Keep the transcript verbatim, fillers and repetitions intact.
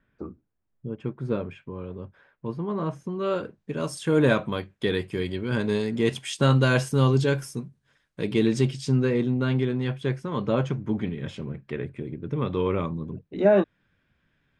Ya çok güzelmiş bu arada. O zaman aslında biraz şöyle yapmak gerekiyor gibi. Hani geçmişten dersini alacaksın. E, Gelecek için de elinden geleni yapacaksın ama daha çok bugünü yaşamak gerekiyor gibi, değil mi? Doğru anladım. Yani